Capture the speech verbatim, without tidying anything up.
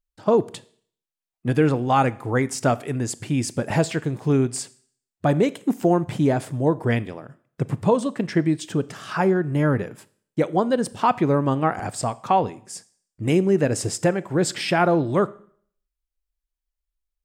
hoped. You know, there's a lot of great stuff in this piece, but Hester concludes, by making Form P F more granular, the proposal contributes to a tired narrative, yet one that is popular among our F SOC colleagues, namely that a systemic risk shadow lurks